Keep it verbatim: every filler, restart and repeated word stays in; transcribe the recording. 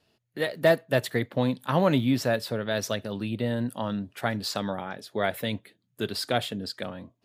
That that that's a great point. I wanna use that sort of as, like, a lead in on trying to summarize where I think the discussion is going.